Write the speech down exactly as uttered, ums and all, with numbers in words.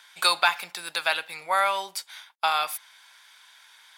go back into the developing world, uh,